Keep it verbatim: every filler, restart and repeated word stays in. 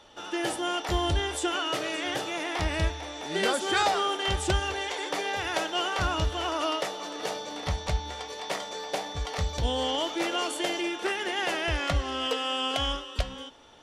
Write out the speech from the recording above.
Ty zlatone człowieki, ty zlatone człowieki, no to o, bila seri